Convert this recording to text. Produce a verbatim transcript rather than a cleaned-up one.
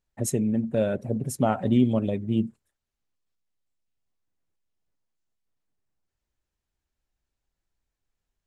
بحيث ان انت تحب تسمع قديم ولا جديد؟